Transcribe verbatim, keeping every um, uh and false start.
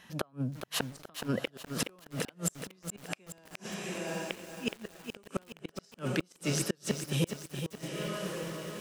dan, dan, dan electro en dansmuziek uh, ook wel een beetje snobistisch. Er zit heel, heel